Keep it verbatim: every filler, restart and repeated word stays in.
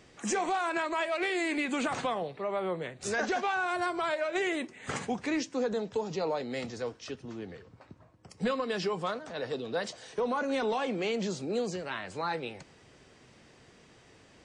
Giovanna Maiolini, do Japão, provavelmente. Né? Giovanna Maiolini. O Cristo Redentor de Eloy Mendes é o título do e-mail. Meu nome é Giovanna, ela é redundante. Eu moro em Eloy Mendes, Minas Gerais, lá em...